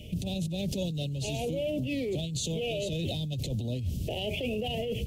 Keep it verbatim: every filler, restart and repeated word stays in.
Five back on then, Missus F- I will do. Try and sort yes. this out amicably. I think that is